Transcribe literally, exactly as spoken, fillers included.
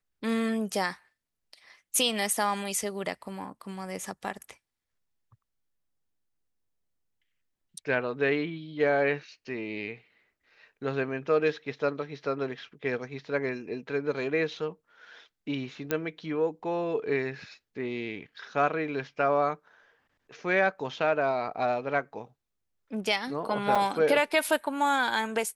Mm, ya. Sí, no estaba muy segura como, como de esa parte. Claro, de ahí ya este, los dementores que están registrando el, ex- que registran el, el tren de regreso. Y si no me equivoco, este, Harry le estaba, fue a acosar a, a Draco, Ya, ¿no? O sea, como, fue, creo que fue como a, a